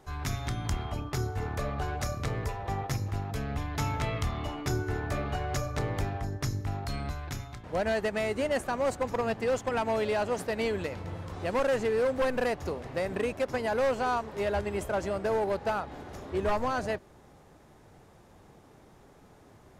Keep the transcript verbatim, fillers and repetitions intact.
Bueno, desde Medellín estamos comprometidos con la movilidad sostenible y hemos recibido un buen reto de Enrique Peñalosa y de la Administración de Bogotá y lo vamos a hacer